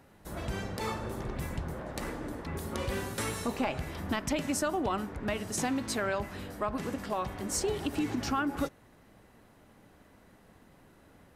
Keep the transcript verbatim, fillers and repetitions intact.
Okay, now take this other one, made of the same material, rub it with a cloth, and see if you can try and put